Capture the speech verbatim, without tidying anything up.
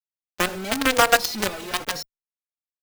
Permet l'elevació i el descens